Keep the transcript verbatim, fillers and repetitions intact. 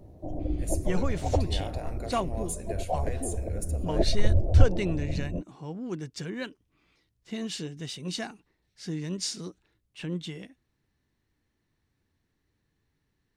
也会负起照顾、保护某些特定的人和物的责任。天使的形象是仁慈、纯洁。